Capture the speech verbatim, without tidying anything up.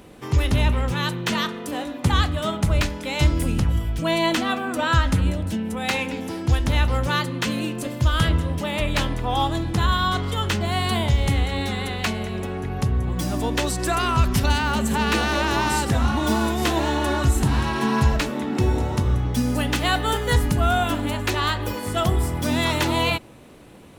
Whenever I've got to lie awake and weep, whenever I kneel to pray, whenever I need to find a way, I'm calling out your name. Whenever those dark clouds hide the moon, whenever this world has gotten so strange.